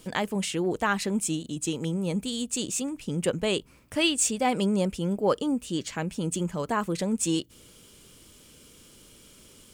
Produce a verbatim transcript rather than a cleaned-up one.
iPhone 十五大升级以及明年第一季新品准备，可以期待明年苹果硬体产品镜头大幅升级。